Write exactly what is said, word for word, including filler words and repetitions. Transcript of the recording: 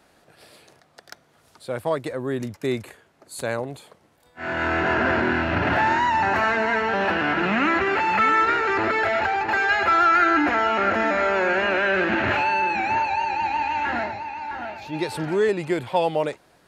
So if I get a really big sound, so you can get some really good harmonic